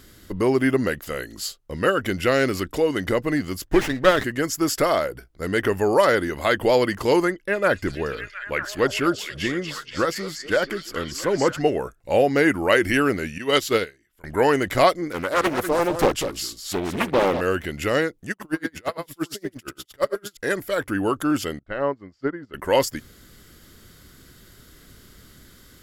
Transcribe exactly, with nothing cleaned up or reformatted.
Ability to make things. American Giant is a clothing company that's pushing back against this tide. They make a variety of high-quality clothing and activewear, like sweatshirts, jeans, dresses, jackets, and so much more. All made right here in the U S A. From growing the cotton and adding the final touches. So when you buy American Giant, you create jobs for seamsters, cutters, and factory workers in towns and cities across the